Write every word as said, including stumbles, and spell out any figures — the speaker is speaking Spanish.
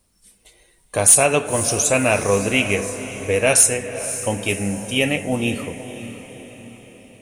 Casado con Susana Rodríguez Berasse, con quien tiene un hijo.